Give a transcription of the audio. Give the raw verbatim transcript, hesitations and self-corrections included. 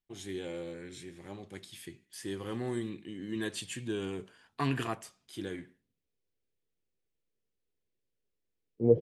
J'ai euh, j'ai vraiment pas kiffé. C'est vraiment une, une attitude euh, ingrate qu'il a eue.